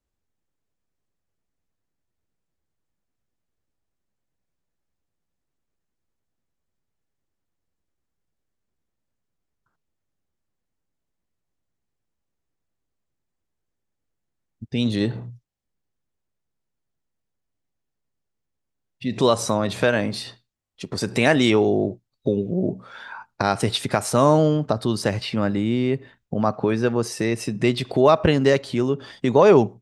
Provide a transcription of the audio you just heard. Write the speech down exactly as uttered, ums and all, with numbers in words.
Entendi. Titulação é diferente. Tipo, você tem ali o, o, a certificação, tá tudo certinho ali. Uma coisa é você se dedicou a aprender aquilo, igual eu.